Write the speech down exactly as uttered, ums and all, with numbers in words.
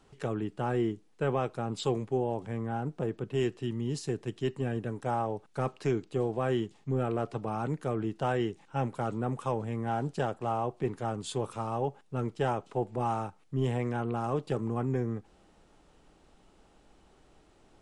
เกาหลีใต้แต่ว่าการส่งผู้ออกแรงงานไปประเทศที่มีเศรษฐกิจใหญ่ดังกล่าวกลับถูกโจไว้เมื่อรัฐบาลเกาหลีใต้ห้ามการนําเข้าแรงงานจากลาวเป็นการชั่วคราวหลังจากพบว่ามีแรงงานลาวจํานวนหนึ่ง